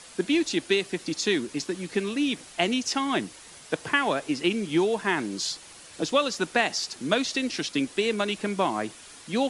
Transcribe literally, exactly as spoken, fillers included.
The beauty of Beer fifty-two is that you can leave any time. The power is in your hands. As well as the best, most interesting beer money can buy, your